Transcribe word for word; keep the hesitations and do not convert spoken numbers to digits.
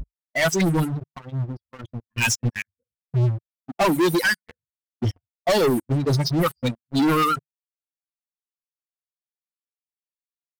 Everyone who finds this person as an actor. Mm-hmm. Oh, you're the actor. Yeah. Oh, he doesn't work. Like, you're